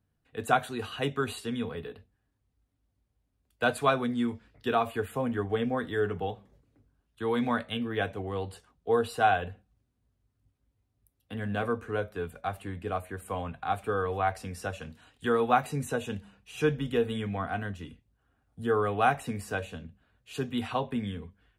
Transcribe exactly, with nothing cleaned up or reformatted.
It's actually hyperstimulated. That's why when you get off your phone, you're way more irritable, you're way more angry at the world or sad, and you're never productive after you get off your phone after a relaxing session. Your relaxing session should be giving you more energy. Your relaxing session should be helping you